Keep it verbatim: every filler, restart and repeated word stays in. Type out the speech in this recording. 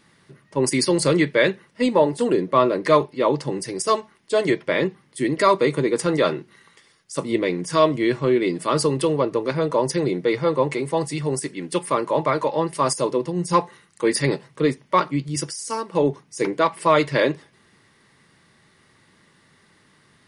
同時送上月餅，希望中聯辦能夠有同情心，將月餅轉交俾佢哋嘅親人。十二名參與去年反送中運動嘅香港青年被香港警方指控涉嫌觸犯港版國安法，受到通緝。據稱啊，佢哋八月二十三號乘搭快艇